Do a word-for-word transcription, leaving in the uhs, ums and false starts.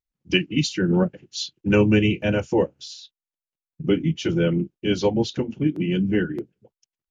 The eastern rites know many anaphoras, but each of them is almost completely invariable.